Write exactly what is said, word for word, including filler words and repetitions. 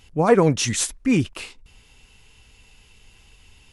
Why don't you speak?